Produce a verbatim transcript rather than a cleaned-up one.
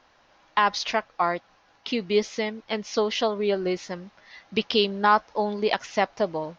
Abstract art, cubism, and social realism became not only acceptable